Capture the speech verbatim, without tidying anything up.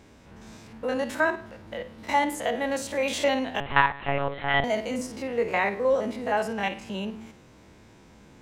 When the Trump-Pence administration attacked Title ten and instituted a gag rule in two thousand nineteen,